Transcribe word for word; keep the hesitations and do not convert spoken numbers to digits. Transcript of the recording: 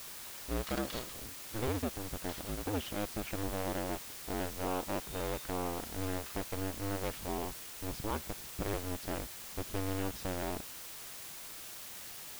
Дивіться, там така пам'ятаєш, Швеція, що ми говорили за Apple, яка щось не вийшла на смак, порівняно цей, який мінявся